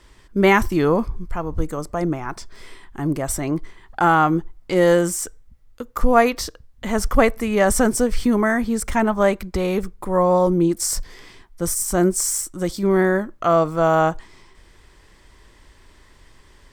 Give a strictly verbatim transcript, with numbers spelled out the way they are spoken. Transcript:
Matthew, probably goes by Matt, I'm guessing, um, is quite, has quite the uh, sense of humor. He's kind of like Dave Grohl meets the sense, the humor of, uh,